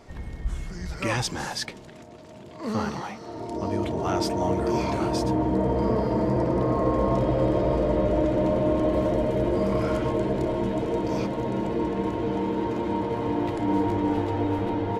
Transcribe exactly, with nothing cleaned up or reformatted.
Gas mask. Finally. I'll be able to last longer in the dust.